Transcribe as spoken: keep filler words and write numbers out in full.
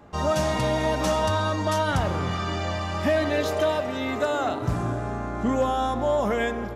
Puedo amar en esta vida, lo amo en